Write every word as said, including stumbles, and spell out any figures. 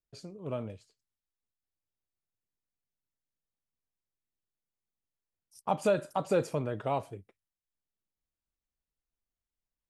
oder nicht? Abseits, abseits von der Grafik.